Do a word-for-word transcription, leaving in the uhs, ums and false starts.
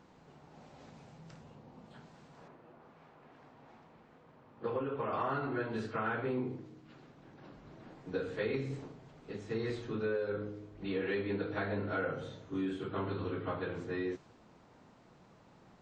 The Holy Quran, when describing the faith, it says to the, the Arabian, the pagan Arabs, who used to come to the Holy Prophet and say,